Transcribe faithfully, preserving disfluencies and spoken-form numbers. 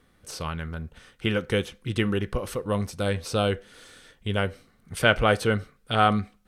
sign him, and he looked good. He didn't really put a foot wrong today. So, you know, fair play to him. Um,